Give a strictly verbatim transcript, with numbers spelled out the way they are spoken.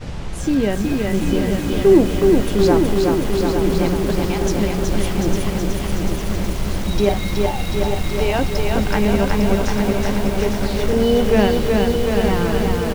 Ziehen, du, du, zusammen, zusammen, zusammen, der, der, der, der, der, von einem, einem, einem, einem, gezogen,